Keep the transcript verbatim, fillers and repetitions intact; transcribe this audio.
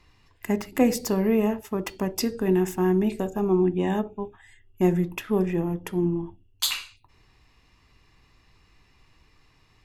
Katika historia, Fort Portico inafahamika kama mojawapo ya vituo vya watumwa.